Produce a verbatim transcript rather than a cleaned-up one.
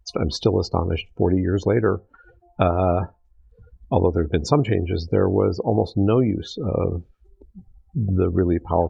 I'm still astonished forty years later, uh, although there have been some changes, there was almost no use of the really powerful